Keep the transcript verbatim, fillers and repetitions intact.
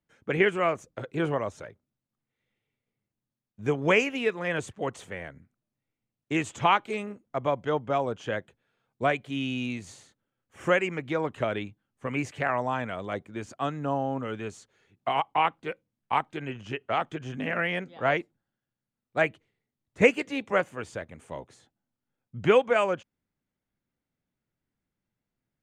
But here's what I'll, uh, here's what I'll say. The way the Atlanta sports fan is talking about Bill Belichick like he's Freddie McGillicuddy from East Carolina, like this unknown or this uh, octa, octogen, octogenarian, yeah. right? Like, take a deep breath for a second, folks. Bill Belichick